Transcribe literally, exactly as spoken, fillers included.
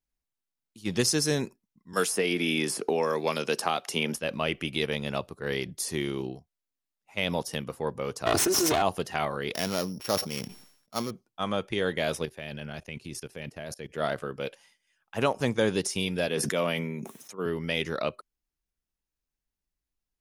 this isn't Mercedes or one of the top teams that might be giving an upgrade to Hamilton before Bottas. This is AlphaTauri, and um, trust me, I'm a I'm a Pierre Gasly fan, and I think he's a fantastic driver, but I don't think they're the team that is going through major upgrades.